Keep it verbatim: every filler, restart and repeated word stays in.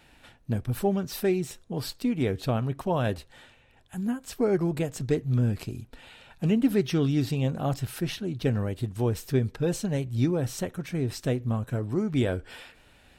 No performance fees or studio time required. And that's where it all gets a bit murky. An individual using an artificially generated voice to impersonate U S Secretary of State Marco Rubio